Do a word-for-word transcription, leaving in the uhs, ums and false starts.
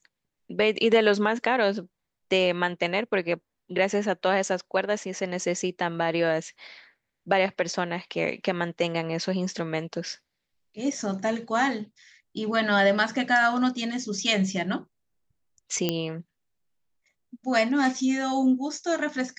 Ve- Y de los más caros de mantener, porque gracias a todas esas cuerdas sí se necesitan varias, varias personas que, que mantengan esos instrumentos. Eso, tal cual. Y bueno, además que cada uno tiene su ciencia, ¿no? Sí. Bueno, ha sido un gusto refrescar